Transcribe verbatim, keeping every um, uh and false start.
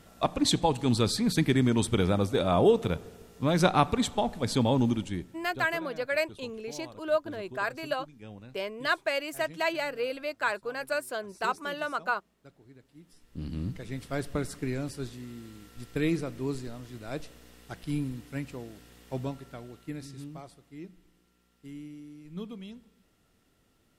A principal, digamos assim, sem querer menosprezar a outra, mas a, a principal que vai ser o maior número de... तेन्ना ताणें म्हजे कडेन इंग्लिशींत उलोवंक न्हयकार दिलो तेन्ना पॅरिसांतल्या ह्या रेल्वे कारकुनाचो संताप मारलो म्हाका. Que a gente faz para as crianças de de três a doze anos de idade, aqui em frente ao ao Banco Itaú, aqui nesse espaço aqui. E no domingo